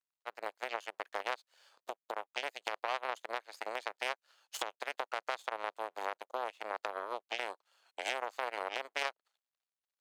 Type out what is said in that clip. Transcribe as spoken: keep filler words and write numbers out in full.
να την εκδήλωση επικρατείας του προκλήθηκε από άγνωστη μέχρι στιγμής αιτία στο τρίτο κατάστρωμα του επιβατικού οχηματαγωγού πλοίου Euroferry Olympia